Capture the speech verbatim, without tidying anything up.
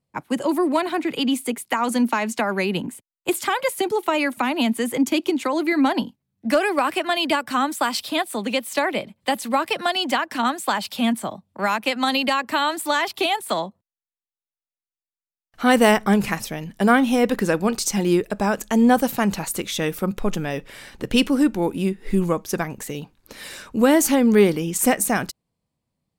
with over one hundred eighty-six thousand five-star ratings. It's time to simplify your finances and take control of your money. Go to rocketmoney.com slash cancel to get started. That's rocketmoney.com slash cancel. rocketmoney.com slash cancel. Hi there, I'm Catherine, and I'm here because I want to tell you about another fantastic show from Podimo, the people who brought you Who Robs a Banksy. Where's Home Really sets out